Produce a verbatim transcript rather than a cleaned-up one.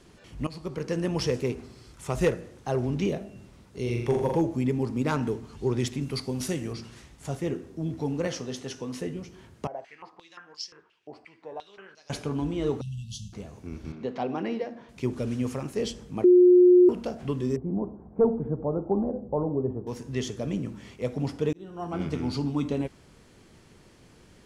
Nós o que pretendemos é que facer algún día, eh, pouco a pouco iremos mirando os distintos concellos, facer un congreso destes concellos para que nos poidamos ser os tuteladores da gastronomía do Camiño de Santiago. Uh-huh. De tal maneira que o Camiño francés marca ruta onde decimos que é o que se pode comer ao longo dese, dese camiño. É como os peregrinos normalmente uh-huh. consumen moita energía